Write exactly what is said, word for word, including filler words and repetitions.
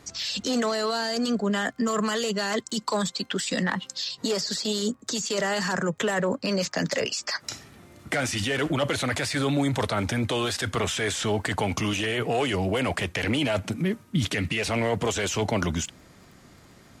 y no evade ninguna norma legal y constitucional. Y eso sí quisiera dejarlo claro en esta entrevista. Canciller, una persona que ha sido muy importante en todo este proceso que concluye hoy, o bueno, que termina y que empieza un nuevo proceso con lo que usted